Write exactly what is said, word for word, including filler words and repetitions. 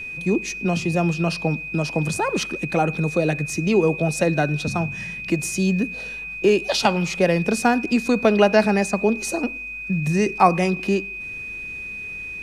Nós fizemos, nós, nós conversamos, é claro que não foi ela que decidiu, é o Conselho da Administração que decide, e achávamos que era interessante e fui para a Inglaterra nessa condição de alguém que